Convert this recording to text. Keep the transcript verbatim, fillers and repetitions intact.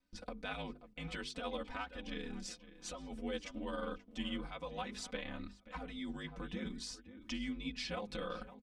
about interstellar packages, some of which were, do you have a lifespan? How do you reproduce? Do you need shelter?